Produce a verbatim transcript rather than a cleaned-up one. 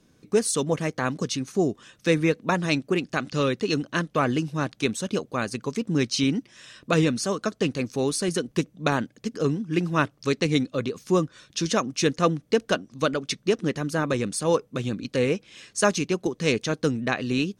Quyết số một trăm hai mươi tám của Chính phủ về việc ban hành quy định tạm thời thích ứng an toàn, linh hoạt, kiểm soát hiệu quả dịch covid mười chín, Bảo hiểm xã hội các tỉnh, thành phố xây dựng kịch bản thích ứng linh hoạt với tình hình ở địa phương, chú trọng truyền thông, tiếp cận, vận động trực tiếp người tham gia bảo hiểm xã hội, bảo hiểm y tế, giao chỉ tiêu cụ thể cho từng đại lý,